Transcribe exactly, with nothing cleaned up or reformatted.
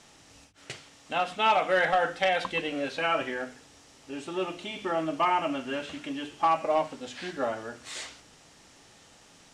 Now it's not a very hard task getting this out of here. There's a little keeper on the bottom of this. You can just pop it off with a screwdriver.